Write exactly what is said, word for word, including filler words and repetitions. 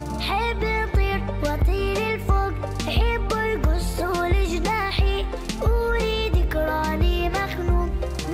حب يطير وطير الفوق، يحب يقص لجناحي، أريد كراني مخنوق